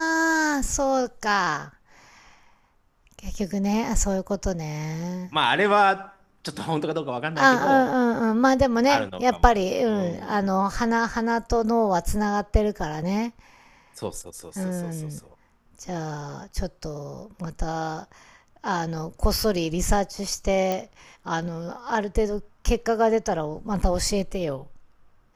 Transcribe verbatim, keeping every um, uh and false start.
ああ、そうか。結局ね、あ、そういうことね。まあ、あれは、ちょっと本当かどうかわかんないけど、あ、うんうんうん。まあでもね、あるのやっかぱも。り、ううん。ん、あの、鼻、鼻と脳はつながってるからね。そうそうそううそうそうそうん。そう。じゃあ、ちょっと、また、あの、こっそりリサーチして、あの、ある程度結果が出たら、また教えてよ。